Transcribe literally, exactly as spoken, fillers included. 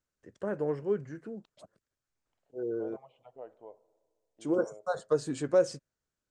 t'es pas dangereux du tout. Ouais, Euh, non, moi je suis d'accord avec toi. Tu Et vois, c'est euh, ça, je sais pas si, je sais pas si